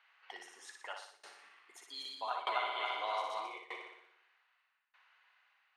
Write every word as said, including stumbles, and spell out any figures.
It's disgusting. It's eaten by it last year.